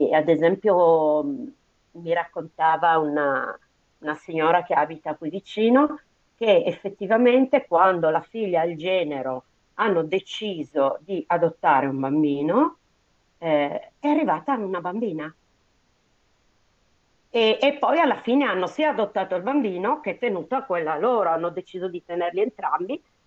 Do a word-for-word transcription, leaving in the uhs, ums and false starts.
E ad esempio mi raccontava una, una signora che abita qui vicino che effettivamente quando la figlia e il genero hanno deciso di adottare un bambino, eh, è arrivata una bambina. E, e poi alla fine hanno sia adottato il bambino che tenuto a quella loro, hanno deciso di tenerli entrambi